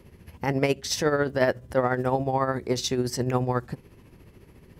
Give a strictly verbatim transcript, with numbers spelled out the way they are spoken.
and make sure that there are no more issues and no more